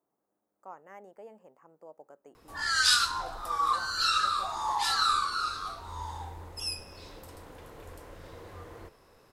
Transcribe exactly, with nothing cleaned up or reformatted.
ก่อนหน้านี้ก็ยังเห็นทำตัวปกติใครจะไปรู้ล่ะ